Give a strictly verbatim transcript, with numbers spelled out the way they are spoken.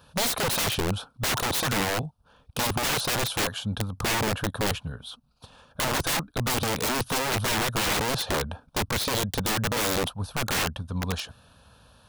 These concessions, though considerable, gave no satisfaction to the parliamentary commissioners, and without abating anything of their rigor on this head, they proceeded to their demands with regard to the militia.